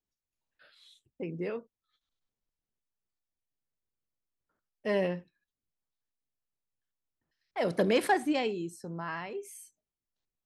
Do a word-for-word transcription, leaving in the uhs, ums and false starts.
Entendeu? É. É, eu também fazia isso, mas.